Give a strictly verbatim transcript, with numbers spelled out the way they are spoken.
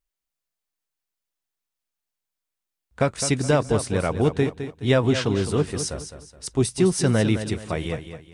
Как всегда после работы, я вышел из офиса, спустился на лифте в фойе.